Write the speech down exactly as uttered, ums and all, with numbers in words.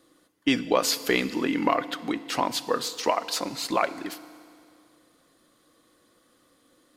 It was faintly marked with transverse stripes on slightly